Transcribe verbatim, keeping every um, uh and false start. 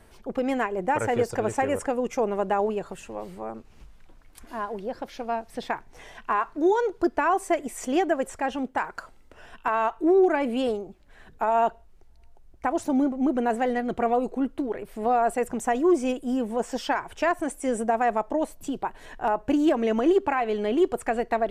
упоминали, да, советского, советского ученого, да, уехавшего в... уехавшего в США. Он пытался исследовать, скажем так, уровень того, что мы, мы бы назвали, наверное, правовой культурой в Советском Союзе и в США. В частности, задавая вопрос типа, приемлемо ли, правильно ли, подсказать товарищу